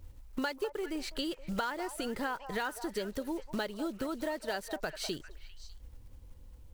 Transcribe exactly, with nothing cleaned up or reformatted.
మధ్యప్రదేశ్కి బారాసింఘా రాష్ట్ర జంతువు మరియు దూధ్రాజ్ రాష్ట్ర పక్షి.